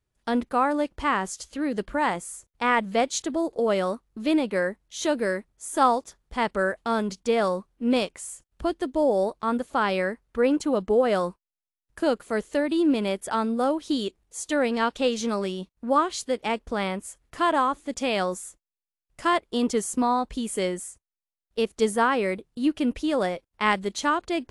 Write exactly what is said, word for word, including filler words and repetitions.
and garlic passed through the press. Add vegetable oil, vinegar, sugar, salt, pepper, and dill. Mix. Put the bowl on the fire, bring to a boil. Cook for thirty minutes on low heat, stirring occasionally. Wash the eggplants, cut off the tails. Cut into small pieces. If desired, you can peel it. Add the chopped eggplant